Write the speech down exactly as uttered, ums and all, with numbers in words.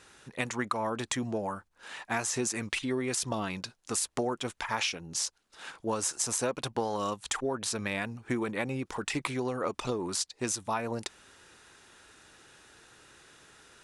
and regard to more, as his imperious mind, the sport of passions, was susceptible of towards a man who in any particular opposed his violent